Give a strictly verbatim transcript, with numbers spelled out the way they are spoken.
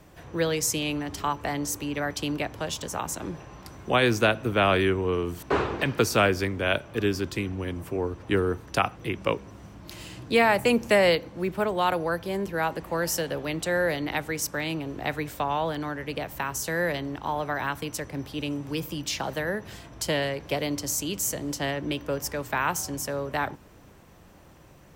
really seeing the top end speed of our team get pushed is awesome. Why is that the value of emphasizing that it is a team win for your top eight boat? Yeah, I think that we put a lot of work in throughout the course of the winter and every spring and every fall in order to get faster, and all of our athletes are competing with each other to get into seats and to make boats go fast, and so that